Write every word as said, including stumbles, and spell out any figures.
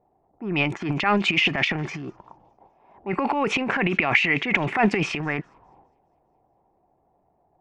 避免紧张局势的升级。美国国务卿克里表示，这种犯罪行为